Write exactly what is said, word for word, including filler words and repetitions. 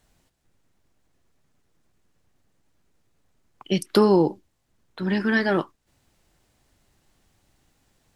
えっと、どれぐらいだろう。